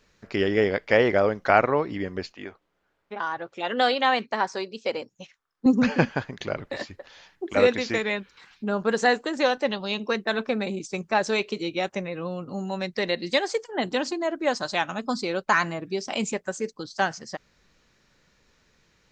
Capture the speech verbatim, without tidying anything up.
que, ya llega- que haya llegado en carro y bien vestido. Claro, claro, no hay una ventaja, soy diferente. Claro que sí, Sí, claro es que sí. diferente. No, pero sabes que sí voy a tener muy en cuenta lo que me dijiste en caso de que llegue a tener un, un momento de nervios. Yo no soy tan, ner- yo no soy nerviosa, o sea, no me considero tan nerviosa en ciertas circunstancias.